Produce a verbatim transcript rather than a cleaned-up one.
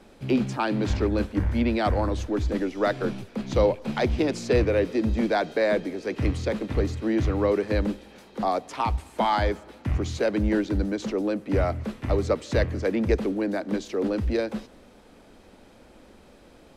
eight-time Mister Olympia, beating out Arnold Schwarzenegger's record. So I can't say that I didn't do that bad because I came second place three years in a row to him, uh, top five for seven years in the Mister Olympia. I was upset because I didn't get to win that Mister Olympia.